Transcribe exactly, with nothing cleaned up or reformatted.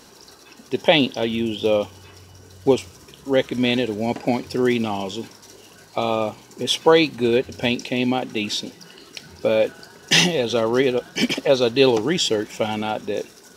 the paint, I use uh, what's recommended, a one point three nozzle. Uh, it sprayed good. The paint came out decent, but as I read, as I did a little research, found out that